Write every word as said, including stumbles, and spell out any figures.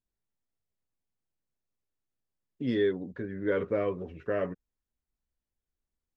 Yeah, because you got a thousand subscribers.